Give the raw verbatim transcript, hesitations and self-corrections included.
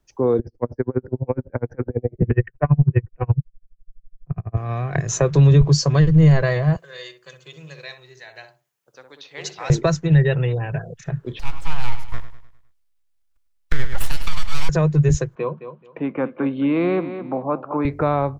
उसको रिस्पॉन्सिबल तो बहुत आंसर देने के लिए। देखता हूँ देखता हूँ। आ, ऐसा तो मुझे कुछ समझ नहीं आ रहा है यार, कंफ्यूजिंग लग रहा है मुझे ज्यादा। अच्छा कुछ कुछ हिंट्स चाहिए? आसपास भी नजर नहीं आ रहा है ऐसा। कुछ चाहो तो दे सकते हो। ठीक है, तो ये बहुत कोई का